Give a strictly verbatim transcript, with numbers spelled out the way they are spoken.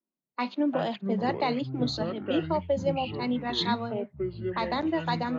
اکنون با اقتدار در یک مصاحبه حافظه مبتنی بر شواهد، قدم به قدم